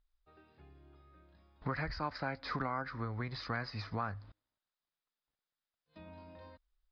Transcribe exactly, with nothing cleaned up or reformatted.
Vertex offset too large when wind stress is one.